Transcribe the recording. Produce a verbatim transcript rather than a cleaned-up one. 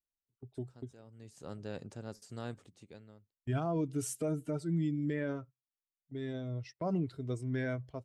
Du kannst ja auch nichts an der internationalen Politik ändern. Ja, aber das, da, da ist irgendwie mehr, mehr Spannung drin, da sind mehr Par